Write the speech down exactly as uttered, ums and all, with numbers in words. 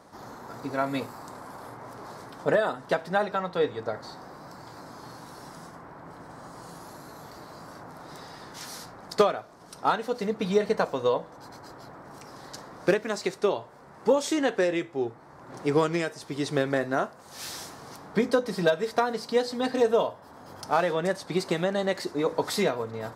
αυτή τη γραμμή. Ωραία, και απ' την άλλη κάνω το ίδιο, εντάξει. Τώρα, αν η φωτεινή πηγή έρχεται από εδώ, πρέπει να σκεφτώ πώς είναι περίπου η γωνία της πηγής με εμένα. Πείτε ότι δηλαδή φτάνει η σκίαση μέχρι εδώ. Άρα η γωνία της πηγής και εμένα είναι οξία γωνία.